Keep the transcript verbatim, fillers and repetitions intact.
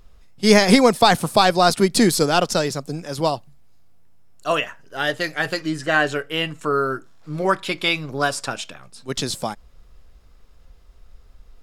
He ha- he went five for five last week too, so that'll tell you something as well. Oh yeah, I think I think these guys are in for more kicking, less touchdowns, which is fine.